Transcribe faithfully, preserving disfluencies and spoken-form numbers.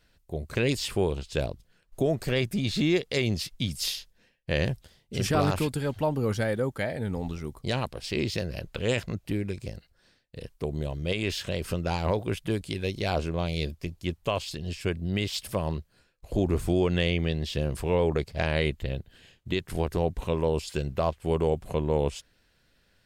concreets voorgesteld. Concretiseer eens iets. Hè? Sociaal en Cultureel Planbureau zei het ook, hè, in een onderzoek. Ja, precies. En, en terecht natuurlijk. En eh, Tom-Jan Meijers schreef vandaag ook een stukje dat ja, zolang je je, je tast in een soort mist van goede voornemens en vrolijkheid en dit wordt opgelost en dat wordt opgelost.